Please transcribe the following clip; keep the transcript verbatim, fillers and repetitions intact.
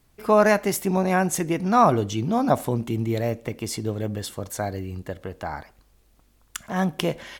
Ricorre a testimonianze di etnologi, non a fonti indirette che si dovrebbe sforzare di interpretare. Anche